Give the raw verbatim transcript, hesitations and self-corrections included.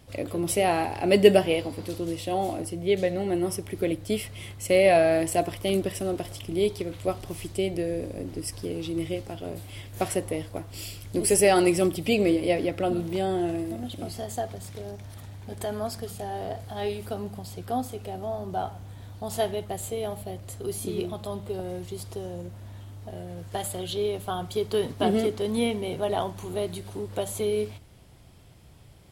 commencer à, à mettre des barrières en fait autour des champs, se dire ben non, maintenant c'est plus collectif, c'est euh, ça appartient à une personne en particulier qui va pouvoir profiter de, de ce qui est généré par, euh, par cette terre, quoi. Donc ça c'est un exemple typique, mais il y, y a plein d'autres biens. Euh, non, je pensais à ça parce que notamment ce que ça a eu comme conséquence, c'est qu'avant bah, on savait passer en fait aussi mm-hmm. en tant que juste euh, euh, passager, enfin piéton, pas mm-hmm. piétonnier, mais voilà, on pouvait du coup passer